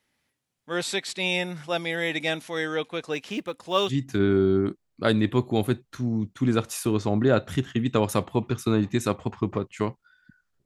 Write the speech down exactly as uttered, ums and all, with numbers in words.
Verse sixteen, let me read it again for you real quickly. Keep a close. Vite, euh, à une époque où en fait tout- tous les artistes se ressemblaient, à très très vite avoir sa propre personnalité, sa propre patte, tu vois.